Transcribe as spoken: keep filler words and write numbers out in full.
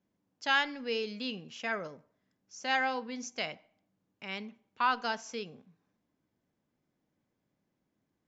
Chan Wei Ling Cheryl, Sarah Winstedt and Parga Singh